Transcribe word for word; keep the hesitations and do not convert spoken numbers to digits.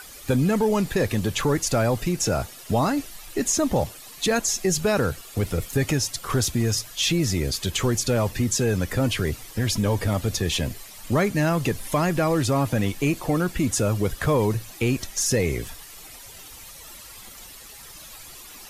the number one pick in Detroit-style pizza. Why? It's simple. Jets is better. With the thickest, crispiest, cheesiest Detroit-style pizza in the country, there's no competition. Right now, get five dollars off any eight-corner pizza with code eight save.